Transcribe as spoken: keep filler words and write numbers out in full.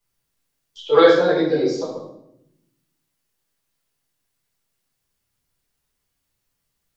استراليا سهله جدا للسفر.